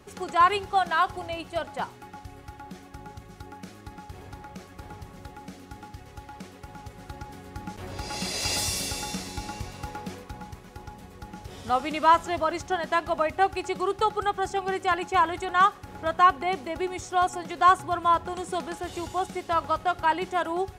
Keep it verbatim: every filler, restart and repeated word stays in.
पुजारीଙ୍କ नाकु नै चर्चा। नवीन निवास में वरिष्ठ नेता बैठक किसी गुरुत्वपूर्ण प्रसंग में चली आलोचना। प्रताप देव, देवी मिश्र, संजू दास वर्मा, तनु सब्यसाची उपस्थित। गत काली ठारू